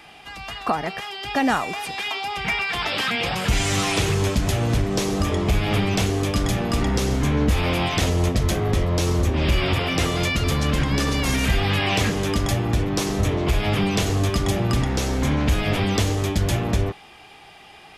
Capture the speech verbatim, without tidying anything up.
Korak ka nauci.